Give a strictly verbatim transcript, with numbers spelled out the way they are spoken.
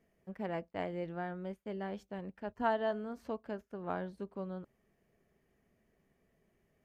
karakterleri var. Mesela işte hani Katara'nın Sokka'sı var. Zuko'nun